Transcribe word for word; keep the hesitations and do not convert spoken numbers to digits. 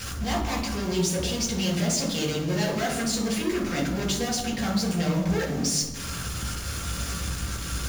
That practically leaves the case to be investigated without reference to the fingerprint, which thus becomes of no importance.